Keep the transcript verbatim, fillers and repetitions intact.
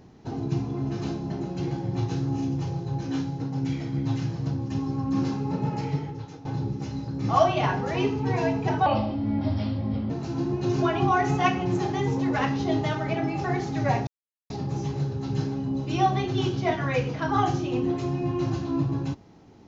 Oh yeah, breathe through it, come on. twenty more seconds in this direction, then we're gonna reverse directions. Feel the heat generated, come on team.